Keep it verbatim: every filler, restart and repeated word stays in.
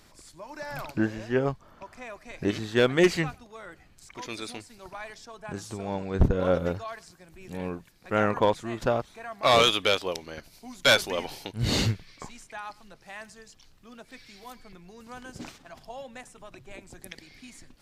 Slow down. This is your. Okay, okay. This is your mission. Which one's this one? This is the one with uh, running across the rooftops. Oh, this is the best level, man. Best level. Sea Star from the Panzers, Luna fifty-one from the Moonrunners, and a whole mess of other gangs are gonna be piecing.